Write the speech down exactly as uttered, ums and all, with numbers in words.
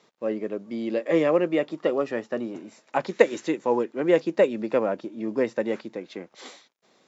why you gonna be like, eh I wanna be architect, what should I study? It's, architect is straightforward. Maybe architect you become a archi~ you go and study architecture